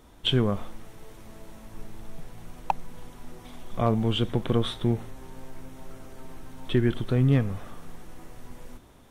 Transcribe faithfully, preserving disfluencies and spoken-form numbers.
czyła. Albo że po prostu ciebie tutaj nie ma.